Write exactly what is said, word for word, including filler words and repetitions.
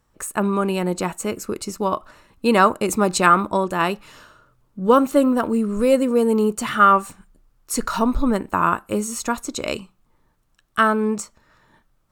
and money energetics, which is what, you know, it's my jam all day. One thing that we really, really need to have to complement that is a strategy. And